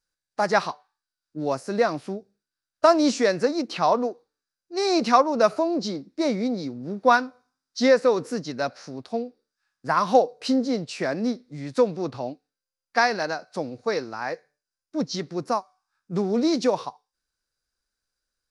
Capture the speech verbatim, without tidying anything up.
大家好，我是亮叔。当你选择一条路，另一条路的风景便与你无关，接受自己的普通，然后拼尽全力与众不同。该来的总会来，不急不躁，努力就好。